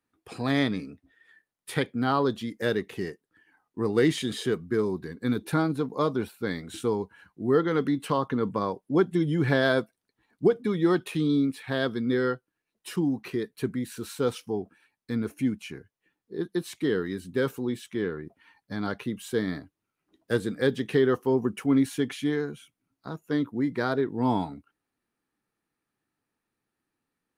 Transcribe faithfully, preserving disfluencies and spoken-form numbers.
planning, technology etiquette, relationship building, and a tons of other things. So we're going to be talking about what do you have, what do your teams have in their toolkit to be successful in the future. It, it's scary. It's definitely scary. And I keep saying, as an educator for over twenty-six years, I think we got it wrong.